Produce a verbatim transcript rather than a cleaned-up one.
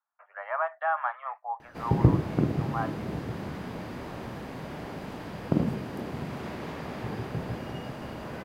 Nzira yabadde amanyi okwogeza obulungi ennyuma ye.